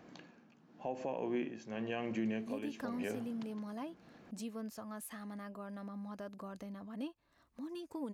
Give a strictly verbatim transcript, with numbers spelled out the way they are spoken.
How far away is Nanyang Junior College from here? काउन्सिलिङले मलाई जीवनसँग सामना गर्नमा मद्दत गर्दैन भने म निको